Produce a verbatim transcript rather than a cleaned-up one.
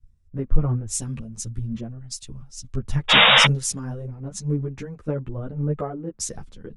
They put on the semblance of being generous to us, of protecting us, and of smiling on us, and we would drink their blood and lick our lips after it.